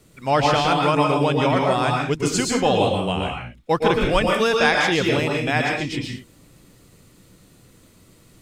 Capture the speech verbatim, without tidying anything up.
Marshawn run on the one-yard line with the Super Bowl on the line? Or could a coin flip actually have landed Magic and